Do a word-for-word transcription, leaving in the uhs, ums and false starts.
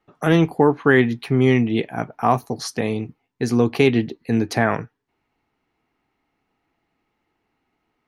The unincorporated community of Athelstane is located in the town.